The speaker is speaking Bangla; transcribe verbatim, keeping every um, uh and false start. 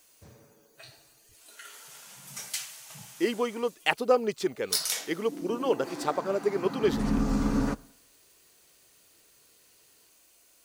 এই বইগুলো এত দাম নিচ্ছেন কেন? এগুলো পুরনো নাকি ছাপাখানা থেকে নতুন এসেছে?